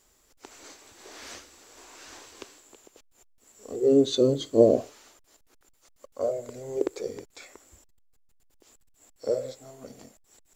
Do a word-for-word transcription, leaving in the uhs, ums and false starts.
I'm going to search for unlimited. There is no meaning.